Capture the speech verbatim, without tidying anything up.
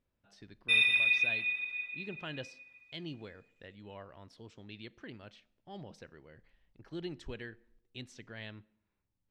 to the growth of our site. You can find us anywhere that you are on social media, pretty much almost everywhere, including Twitter, Instagram,